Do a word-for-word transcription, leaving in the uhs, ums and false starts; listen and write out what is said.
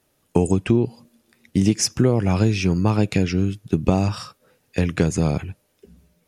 Au retour, il explore la région marécageuse de Bahr el Ghazal.